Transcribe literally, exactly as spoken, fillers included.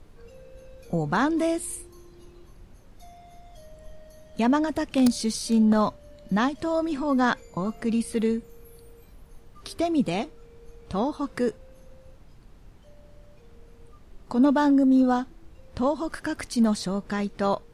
ごばんです。山形県出身の内藤美穂がお送りする来てみで東北。この番組は東北各地の紹介と